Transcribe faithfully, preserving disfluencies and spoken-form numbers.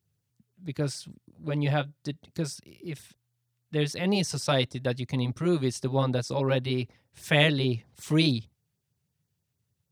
because when you have the, because if there's any society that you can improve, it's the one that's already fairly free